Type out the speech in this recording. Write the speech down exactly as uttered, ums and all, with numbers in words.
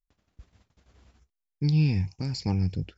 Не, пасмурно тут.